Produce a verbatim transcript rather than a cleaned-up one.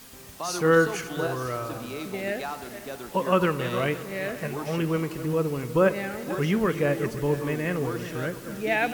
search for uh, yeah. other men, right? Yeah. And only women can do other women. But yeah. where you work at, it's both men and women, correct? Yeah.